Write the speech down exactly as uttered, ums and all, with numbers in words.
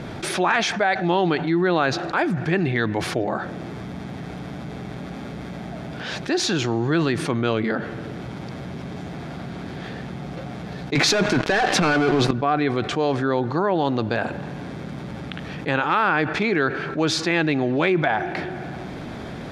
flashback moment, you realize, I've been here before. This is really familiar. Except at that time, it was the body of a twelve-year-old girl on the bed. And I, Peter, was standing way back.